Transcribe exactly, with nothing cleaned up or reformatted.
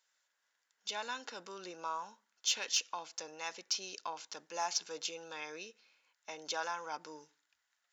Jalan Kebun Limau, Church of the Nativity of the Blessed Virgin Mary, and Jalan Rabu.